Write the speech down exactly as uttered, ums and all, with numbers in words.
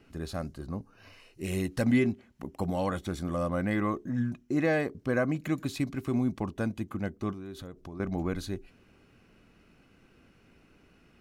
interesantes, ¿no? Eh, también, como ahora estoy haciendo La Dama de Negro, era, para mí creo que siempre fue muy importante que un actor debe saber poder moverse